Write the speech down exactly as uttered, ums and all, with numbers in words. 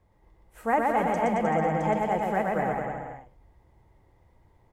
Fred fed Ted bread and Ted fed Fred bread.